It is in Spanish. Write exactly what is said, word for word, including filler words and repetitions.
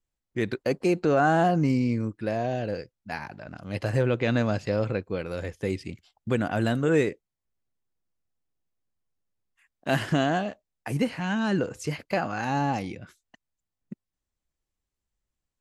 Que tu, es que tu ánimo, claro. No, no, no, me estás desbloqueando demasiados recuerdos, Stacy. Bueno, hablando de... Ajá, ahí déjalo, si es caballo.